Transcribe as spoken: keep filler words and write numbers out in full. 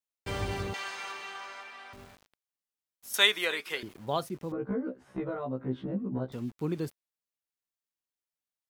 செய்தி அறிக்கை வாசிப்பவர்கள் சிவராமகிருஷ்ணன் மற்றும் புனித